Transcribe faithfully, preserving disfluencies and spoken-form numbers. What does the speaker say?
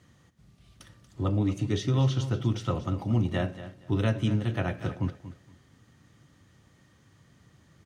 La modificació dels estatuts de la Mancomunitat podrà tindre caràcter consultiu.